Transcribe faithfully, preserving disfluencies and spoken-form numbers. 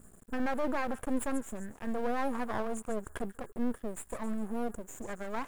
My mother died of consumption, and the way I have always lived could but increase the only heritage she ever left.